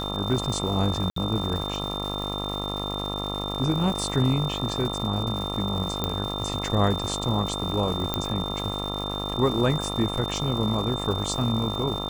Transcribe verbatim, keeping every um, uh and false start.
Our business lies in another direction. Is it not strange, he said, smiling a few moments later, as he tried to staunch the blood with his handkerchief, to what lengths the affection of a mother for her son will go?